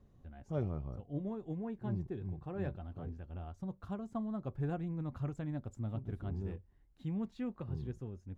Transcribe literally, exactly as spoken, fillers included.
じゃないですか、はいはいはい、そう重い重い感じっていうよりこう軽やかな感じだから、うんうん、その軽さもなんかペダリングの軽さになんかつながってる感じで、気持ちよく走れそうですね、